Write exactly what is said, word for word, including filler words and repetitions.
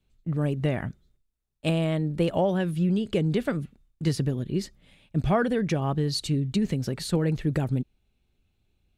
right there. And they all have unique and different disabilities. And part of their job is to do things like sorting through government